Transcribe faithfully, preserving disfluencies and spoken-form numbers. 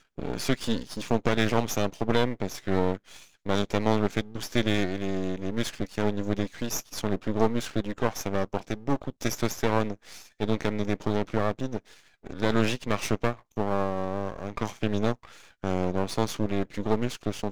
Euh, ceux qui qui font pas les jambes, c'est un problème parce que bah, notamment le fait de booster les, les, les muscles qu'il y a au niveau des cuisses, qui sont les plus gros muscles du corps, ça va apporter beaucoup de testostérone et donc amener des progrès plus rapides. La logique marche pas pour un, un corps féminin, euh, dans le sens où les plus gros muscles sont